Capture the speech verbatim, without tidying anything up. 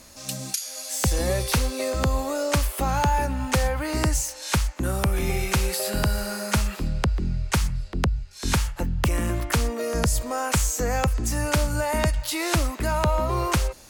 Searching you will find there is no reason. I can't convince myself to let you go.